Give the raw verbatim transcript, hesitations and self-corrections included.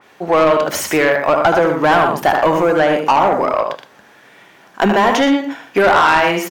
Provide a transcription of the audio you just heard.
world of spirit or other realms that overlay our world. Imagine your eyes